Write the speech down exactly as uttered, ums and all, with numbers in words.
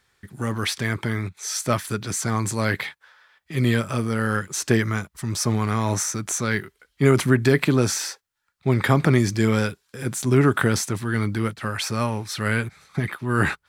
rubber stamping stuff that just sounds like any other statement from someone else. It's like, you know, it's ridiculous when companies do it. It's ludicrous if we're going to do it to ourselves, right? Like we're